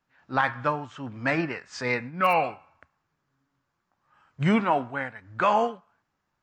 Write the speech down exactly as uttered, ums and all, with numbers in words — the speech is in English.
like those who made it said, no, you know where to go.